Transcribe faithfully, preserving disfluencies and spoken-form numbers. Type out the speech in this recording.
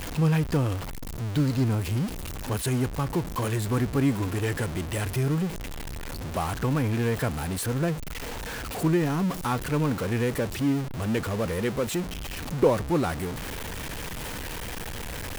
मलाई त दुई दिन अघि पचैयप्पाको कलेज वरिपरि घुमिरहेका विद्यार्थीहरूले बाटोमा हिँडिरहेका मानिसहरूलाई खुलेआम आक्रमण गरिरहेका थिए भन्ने खबर हेरेपछि डर पो लाग्यो।